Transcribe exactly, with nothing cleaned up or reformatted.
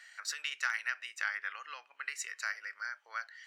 ซึ่งดีใจนะดีใจแต่ลดลงก็ไม่ได้เสียใจอะไรมากเพราะว่า